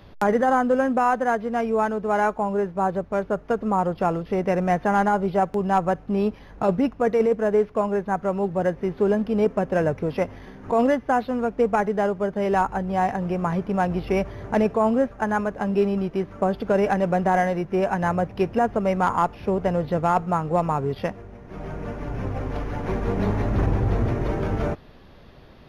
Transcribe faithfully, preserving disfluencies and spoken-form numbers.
પાટીદાર આંદોલન બાદ રાજ્યના યુવાનો દ્વારા કોંગ્રેસ ભાજપ પર સતત મારો ચાલુ છે, ત્યારે મહેસાણાના વિજાપુરના વતની અભિક પટેલે પ્રદેશ કોંગ્રેસના પ્રમુખ ભરતસિંહ સોલંકીને પત્ર લખ્યો છે. કોંગ્રેસ શાસન વખતે પાટીદારો પર થયેલા અન્યાય અંગે માહિતી માંગી છે અને કોંગ્રેસ અનામત અંગેની નીતિ સ્પષ્ટ કરે અને બંધારણીય રીતે અનામત કેટલા સમયમાં આપશો તેનો જવાબ માંગવામાં આવ્યો છે.